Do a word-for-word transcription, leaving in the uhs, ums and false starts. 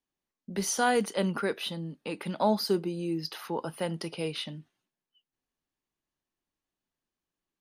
Besides encryption, it can also be used for authentication.